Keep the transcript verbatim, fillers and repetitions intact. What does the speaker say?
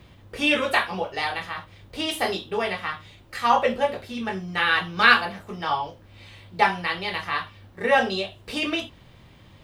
พี่รู้จักมาหมดแล้วนะคะพี่สนิทด้วยนะคะเขาเป็นเพื่อนกับพี่มานานมากแล้วนะคะคุณน้องดังนั้นเนี่ยนะคะเรื่องนี้พี่ไม่